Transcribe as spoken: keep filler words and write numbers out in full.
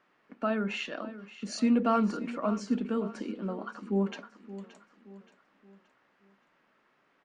Virus Shell was soon abandoned for unsuitability and a lack of water.